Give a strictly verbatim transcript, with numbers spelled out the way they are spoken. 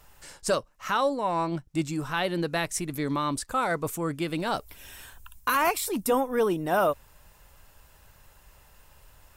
So how long did you hide in the backseat of your mom's car before giving up? I actually don't really know.